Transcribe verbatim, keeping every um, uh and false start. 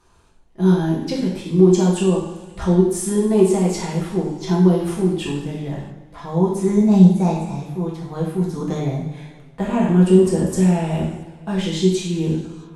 呃，这个题目叫做投资内在财富，成为富足的人。投资内在财富，成为富足的人。达赖喇嘛尊者在二十世纪